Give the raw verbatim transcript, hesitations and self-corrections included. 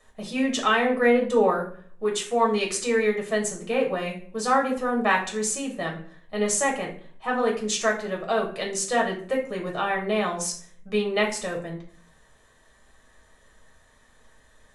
A huge iron-grated door, which formed the exterior defense of the gateway, was already thrown back to receive them, and a second, heavily constructed of oak and studded thickly with iron nails, being next opened.